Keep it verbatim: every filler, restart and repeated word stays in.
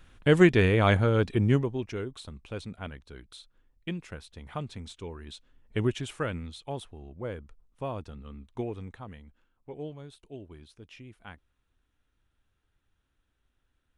Every day I heard innumerable jokes and pleasant anecdotes, interesting hunting stories, in which his friends Oswald, Webb, Varden, and Gordon Cumming were almost always the chief actors.